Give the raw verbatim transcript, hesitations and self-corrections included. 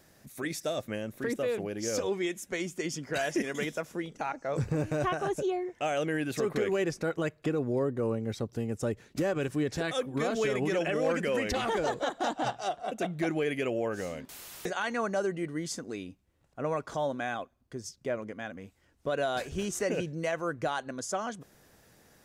Free stuff, man. Free, free stuff's food. The way to go. Soviet space station crashing. Everybody gets a free taco. Tacos here. All right, let me read this so real quick. It's a good way to start, like, get a war going or something. It's like, yeah, but if we attack a Russia, good way to get we'll a war going. Free taco. That's a good way to get a war going. I know another dude recently. I don't want to call him out because Gavin will get mad at me. But uh, he said he'd never gotten a massage.